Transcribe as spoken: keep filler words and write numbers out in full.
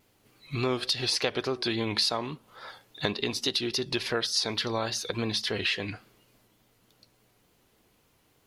moved his capital to Yeongsan and instituted the first centralized administration.